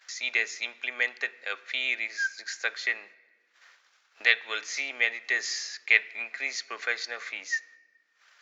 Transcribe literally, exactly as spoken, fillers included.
Seed has implemented a fee restriction that will see Meditas get increased professional fees.